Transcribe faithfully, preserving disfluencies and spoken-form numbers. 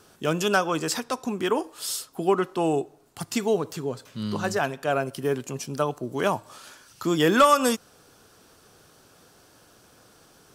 연준하고 이제 찰떡콤비로 그거를 또 버티고 버티고 음. 또 하지 않을까라는 기대를 좀 준다고 보고요. 그 옐런의